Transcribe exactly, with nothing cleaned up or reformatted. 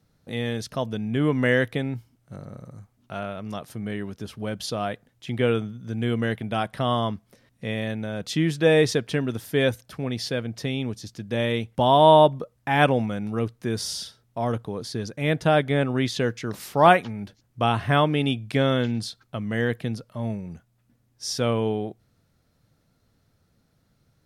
and it's called The New American. Uh, I'm not familiar with this website. But you can go to the new american dot com. And uh, Tuesday, September the fifth, twenty seventeen, which is today, Bob Adelman wrote this article. It says, anti-gun researcher frightened by how many guns Americans own. So